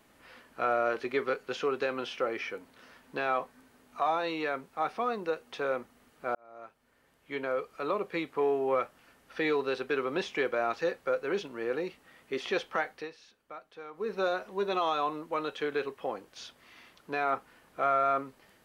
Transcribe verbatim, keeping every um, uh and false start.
uh, to give it the sort of demonstration. Now, I um, I find that um, uh, you know, a lot of people uh, feel there's a bit of a mystery about it, but there isn't really. It's just practice, but uh, with a with an eye on one or two little points. Now, um,